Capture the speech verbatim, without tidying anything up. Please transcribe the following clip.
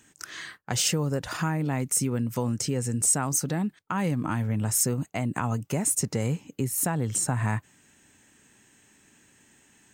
a show that highlights U N volunteers in South Sudan. I am Irene Lasso, and our guest today is Salil Saha.